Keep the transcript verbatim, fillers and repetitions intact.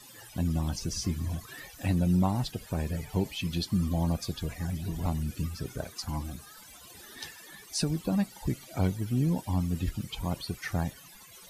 a nicer signal. And the master fader helps you just monitor to how you're running things at that time. So we've done a quick overview on the different types of track